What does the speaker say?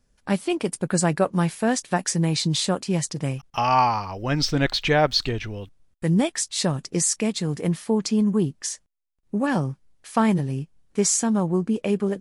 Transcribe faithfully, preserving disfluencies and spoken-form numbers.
I think it's because I got my first vaccination shot yesterday. Ah, when's the next jab scheduled? The next shot is scheduled in fourteen weeks. Well, finally, this summer we'll be able